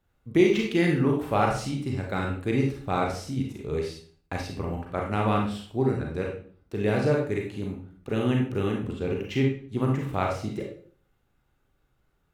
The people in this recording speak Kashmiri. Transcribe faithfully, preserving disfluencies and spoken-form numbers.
بیٚیہِ چھِ کینٛہہ لُکھ فارسی تہِ ہٮ۪کان کٔرِتھ فارسی تہِ ٲسۍ اَسہِ برٛونٛٹھ پرناوان سکوٗلن انٛدر تہٕ لہذا کٔرِکھ یِم پرٛٲنۍ پرٛٲنۍ بُزرگ چھِ یِمن چھُ فارسی تہِ